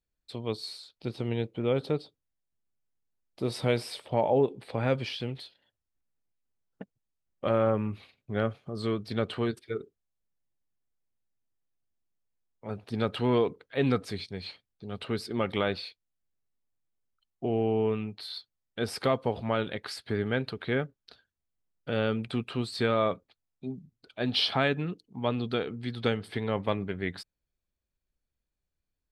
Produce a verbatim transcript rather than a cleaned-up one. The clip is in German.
sowas determiniert bedeutet. Das heißt vorau vorherbestimmt. Ähm, ja, also die Natur ist ja, die Natur ändert sich nicht. Die Natur ist immer gleich. Und es gab auch mal ein Experiment, okay? Ähm, du tust ja entscheiden, wann du de wie du deinen Finger wann bewegst.